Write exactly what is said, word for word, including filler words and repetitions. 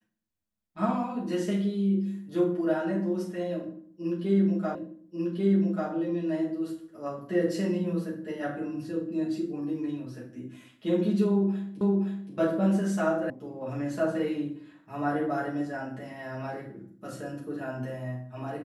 हाँ, जैसे कि जो पुराने दोस्त हैं उनके मुका उनके मुकाबले में नए दोस्त अ, उतने अच्छे नहीं हो सकते या फिर उनसे उतनी अच्छी बॉन्डिंग नहीं हो सकती। क्योंकि जो जो बचपन से साथ रहे तो हमेशा से ही हमारे बारे में जानते हैं, हमारे पसंद को जानते हैं, हमारे